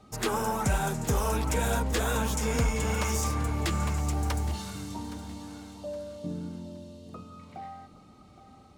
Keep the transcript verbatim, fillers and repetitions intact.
Скоро, только дождись.